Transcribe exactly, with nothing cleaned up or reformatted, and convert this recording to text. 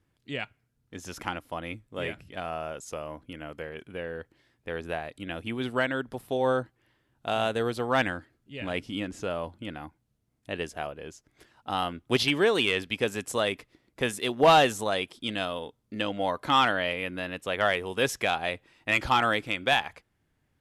Yeah. It's just kind of funny. Like, yeah. uh, so, you know, there, there, there's that. You know, he was Rennered before uh, there was a Renner. Yeah. Like, he, and so, you know, that is how it is. Um, which he really is, because it's like, because it was like, you know, no more Conneray, and then it's like, all right, well, this guy, and then Conneray came back.